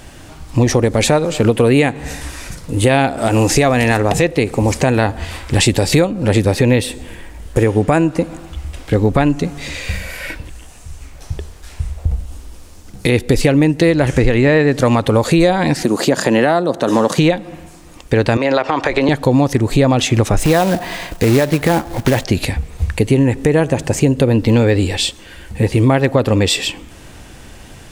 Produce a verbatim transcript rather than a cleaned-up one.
muy sobrepasados. El otro día ya anunciaban en Albacete cómo está la, la situación. La situación es preocupante, preocupante. Especialmente las especialidades de traumatología, en cirugía general, oftalmología, pero también las más pequeñas como cirugía maxilofacial, pediátrica o plástica, que tienen esperas de hasta ciento veintinueve días, es decir, más de cuatro meses.